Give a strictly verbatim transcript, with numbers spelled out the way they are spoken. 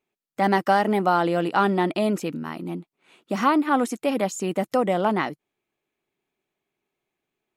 Tämä karnevaali oli Annan ensimmäinen, ja hän halusi tehdä siitä todella näytön.